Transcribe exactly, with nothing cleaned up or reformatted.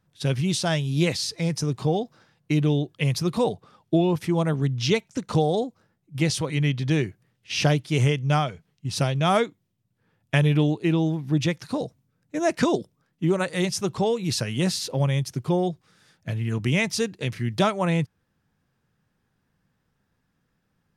So if you're saying, yes, answer the call, it'll answer the call. Or if you want to reject the call, guess what you need to do? Shake your head no. You say no, and it'll it'll reject the call. Isn't that cool? You want to answer the call, you say, yes, I want to answer the call, and it'll be answered. If you don't want to answer,